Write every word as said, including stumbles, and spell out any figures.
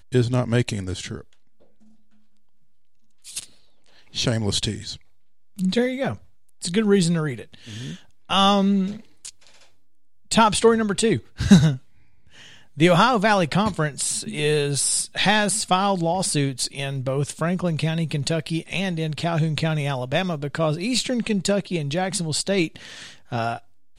is not making this trip. Shameless tease. There you go. It's a good reason to read it. Mm-hmm. Um, top story number two. The Ohio Valley Conference is has filed lawsuits in both Franklin County, Kentucky, and in Calhoun County, Alabama, because Eastern Kentucky and Jacksonville State uh,